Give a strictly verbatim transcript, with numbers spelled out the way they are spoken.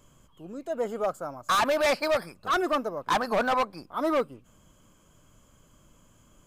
তুমি তো বেশি বকছো আমার। আমি বেশি বকি? আমি কোনটা বকি? আমি ঘন বকি? আমি বকি?